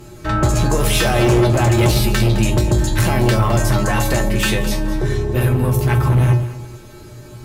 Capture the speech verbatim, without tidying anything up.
گفت شاید برگشتی دیدی خنده هاتم رفتن پیشت بهم گفت نکنم